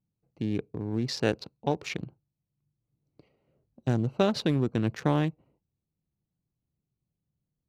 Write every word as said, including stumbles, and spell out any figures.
the reset option. And the first thing we're going to try